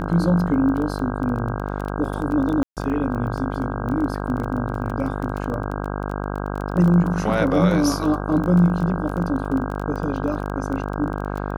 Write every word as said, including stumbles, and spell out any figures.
pesante que l'ambiance qu'on, qu'on retrouve maintenant dans la série, là, dans les épisodes où on est, où c'est complètement devenu dark, tu vois. Et donc du coup je trouve ouais, bah ouais, un, un, un bon équilibre en fait entre passage dark, passage cool,